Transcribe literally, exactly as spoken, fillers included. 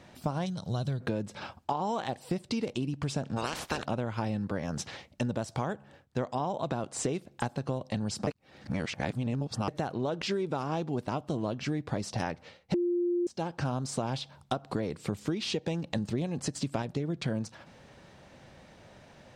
fine leather goods, all at fifty to eighty percent less than other high-end brands. And the best part? They're all about safe, ethical, and responsible. Get that luxury vibe without the luxury price tag. Hit dot com slash upgrade for free shipping and three sixty-five day returns.